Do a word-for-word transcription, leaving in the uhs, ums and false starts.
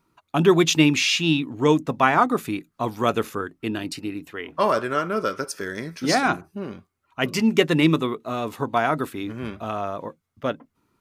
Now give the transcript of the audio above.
under which name she wrote the biography of Rutherford in nineteen eighty-three. Oh, I did not know that. That's very interesting. Yeah. Hmm. I didn't get the name of the of her biography, mm-hmm. uh, or, but